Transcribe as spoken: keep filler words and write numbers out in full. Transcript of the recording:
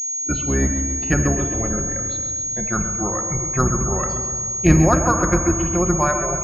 This week, Kindle is the winner of the episode in terms of R O I S. In terms of R O I S. In large part because there's just no other viable